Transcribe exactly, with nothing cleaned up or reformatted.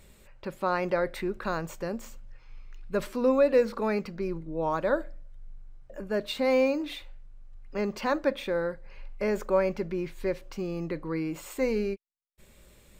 to find our two constants. The fluid is going to be water. The change in temperature is going to be fifteen degrees C.